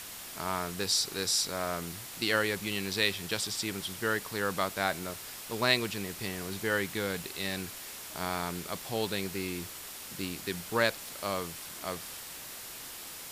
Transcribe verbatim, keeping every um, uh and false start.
uh, this this um, the area of unionization. Justice Stevens was very clear about that, and the, the language in the opinion was very good in um, upholding the the the breadth of of